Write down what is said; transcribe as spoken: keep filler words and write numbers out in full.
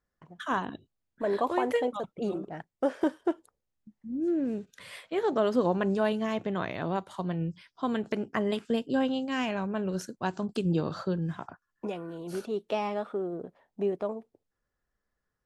ค่ะมันก็ค่อนข้างอุ้ยแต่เราจะอิ่มนะ อืมนี่ส่วนตัวรู้สึกว่ามันย่อยง่ายไปหน่อยแล้วว่าพอมันพอมันเป็นอันเล็กๆย่อยง่ายๆแล้วมันรู้สึกว่าต้องกินเยอะขึ้นค่ะอย่างนี้วิธีแก้ก็คือบิวต้อง